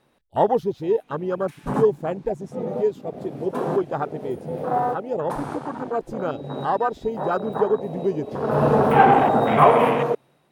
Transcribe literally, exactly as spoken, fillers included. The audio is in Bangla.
অবশেষে আমি আমার প্রিয় ফ্যান্টাসি সিরিজের সবচেয়ে নতুন বইটা হাতে পেয়েছি। আমি আর অপেক্ষা করতে পারছি না, আবার সেই জাদুর জগতে ডুবে যেতে।